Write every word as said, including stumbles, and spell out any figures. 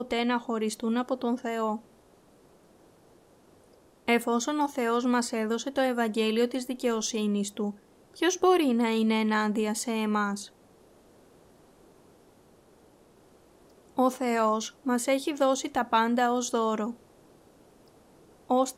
ποτέ να χωριστούν από τον Θεό. Εφόσον ο Θεός μας έδωσε το Ευαγγέλιο της δικαιοσύνης Του, ποιος μπορεί να είναι ενάντια σε εμάς? Ο Θεός μας έχει δώσει τα πάντα ως δώρο. Ως